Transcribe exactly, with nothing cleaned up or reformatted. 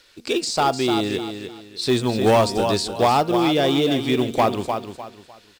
E quem sabe vocês não gostam desse quadro e aí ele vira um quadro